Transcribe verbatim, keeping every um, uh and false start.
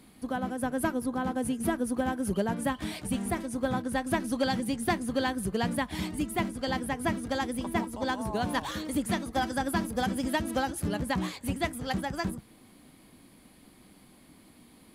Zugalaga zaga zaga zugalaga zigzag zugalaga zugalaga za zigzag zugalaga zag zag zugalaga zigzag zugalaga zugalaga za zigzag zugalaga zag zag zugalaga zigzag zugalaga zugalaga za zigzag zugalaga zag zag zugalaga zigzag zugalaga zugalaga za zigzag zugalaga zag zag